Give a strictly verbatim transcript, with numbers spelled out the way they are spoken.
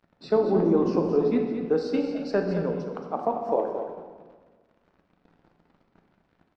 Deixeu bullir el sofregit de cinc a set minuts, a foc fort.